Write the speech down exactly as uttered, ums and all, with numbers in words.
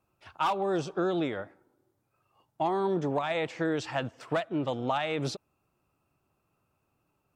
Hours earlier, armed rioters had threatened the lives